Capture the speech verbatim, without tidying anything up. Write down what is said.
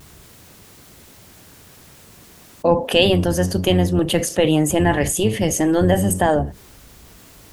Ok, entonces tú tienes mucha experiencia en arrecifes. ¿En dónde has estado?